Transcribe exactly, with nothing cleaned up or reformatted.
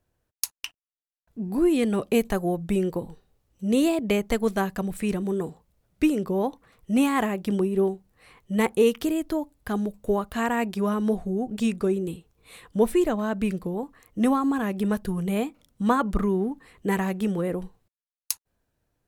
Ngui ĩno ĩtagwo Bingo. Nĩ yendete gũthaka mũbira mũno. Bingo nĩ ya rangi mũirũ na ĩkĩrĩtwo kamũkwa ka rangi wa mũhu ngingo-inĩ. Mũbira wa Bingo nĩ wa marangi matune, ma blue na rangi mwerũ.